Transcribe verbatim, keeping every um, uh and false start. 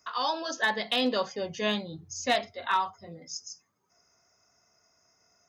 "Almost at the end of your journey," said the alchemist.